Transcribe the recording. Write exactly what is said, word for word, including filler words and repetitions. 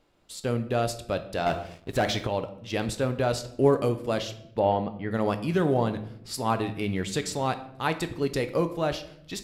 stone dust, but uh, it's actually called gemstone dust or oak flesh balm. You're going to want either one slotted in your six slot. I typically take oak flesh just